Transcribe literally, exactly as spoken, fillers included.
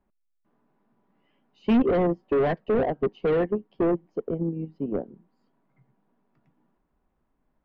She is director of the charity Kids in Museums.